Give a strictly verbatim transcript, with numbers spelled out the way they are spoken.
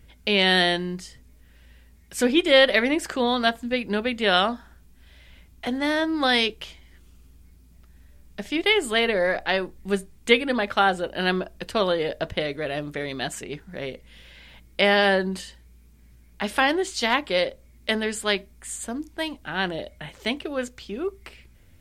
And so he did. Everything's cool. Nothing big, no big deal. And then, like, a few days later, I was digging in my closet, and I'm totally a pig, right? I'm very messy, right? And I find this jacket, and there's, like, something on it. I think it was puke.